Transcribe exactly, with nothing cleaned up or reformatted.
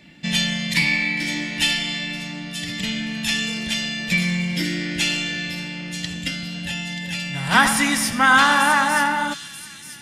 I see a smile